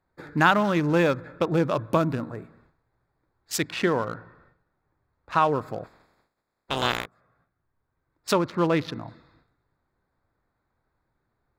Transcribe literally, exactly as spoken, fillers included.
not only live, but live abundantly, secure, powerful, alive. So it's relational.